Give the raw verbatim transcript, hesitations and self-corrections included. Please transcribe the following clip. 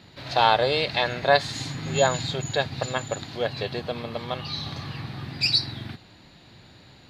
cari entres yang sudah pernah berbuah. Jadi teman-teman